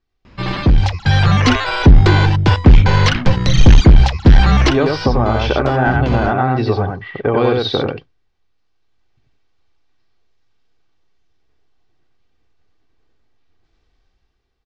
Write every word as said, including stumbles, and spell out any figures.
يا اسطى مش انا يا عم، ما انا عندي زهايمر، غير السؤال.